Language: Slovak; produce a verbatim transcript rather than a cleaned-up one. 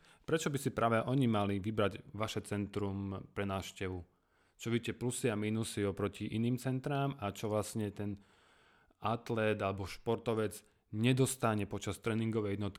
Prečo by si práve oni mali vybrať vaše centrum pre návštevu? Čo vidíte plusy a mínusy oproti iným centrám a čo vlastne ten atlét alebo športovec nedostane počas tréningovej jednotky